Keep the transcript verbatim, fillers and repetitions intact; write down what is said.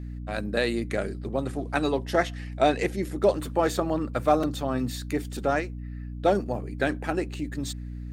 And there you go, the wonderful Analog Trash. And if you've forgotten to buy someone a Valentine's gift today, don't worry, don't panic. You can